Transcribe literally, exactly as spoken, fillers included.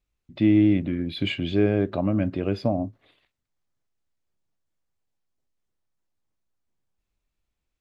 de ce sujet quand même intéressant, hein.